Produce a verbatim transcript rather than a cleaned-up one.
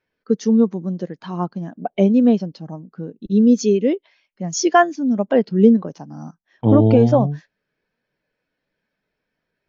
그 중요 부분들을 다 그냥 막 애니메이션처럼 그 이미지를 그냥 시간 순으로 빨리 돌리는 거 있잖아. 그렇게 해서 어.